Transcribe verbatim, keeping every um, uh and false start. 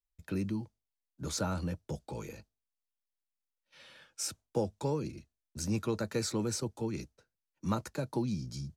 klidu dosáhne pokoje. Z pokoj vzniklo také sloveso kojit. Matka kojí dítě